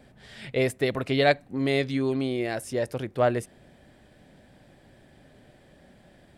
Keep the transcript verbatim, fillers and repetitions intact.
Este, porque ella era medium y hacía estos rituales.